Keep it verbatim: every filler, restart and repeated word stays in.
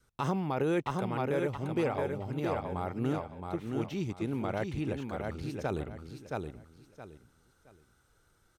اہم مرٲٹھۍ کمانڈر ہمبی راو موہَنی آو مارنہٕ تہٕ فوجی ہیٚتِن مراٹھی لشکر ژلٕنۍ ژلٕنۍ